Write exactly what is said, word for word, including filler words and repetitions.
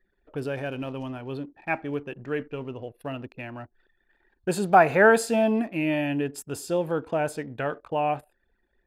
because I had another one that I wasn't happy with that draped over the whole front of the camera. This is by Harrison, and it's the Silver Classic Dark Cloth.